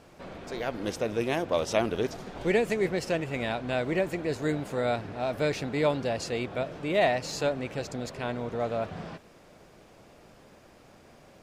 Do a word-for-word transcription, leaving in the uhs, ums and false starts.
So you haven't missed anything out by the sound of it? We don't think we've missed anything out, no. We don't think there's room for a, a version beyond S E, but the S, certainly customers can order other